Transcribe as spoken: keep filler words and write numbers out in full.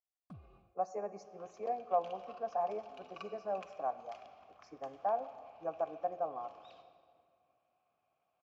La seva distribució inclou múltiples àrees protegides a Austràlia Occidental i el Territori del Nord.